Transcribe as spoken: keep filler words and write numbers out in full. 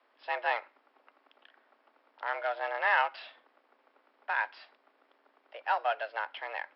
Same thing. Arm goes in and out, but the elbow does not turn there.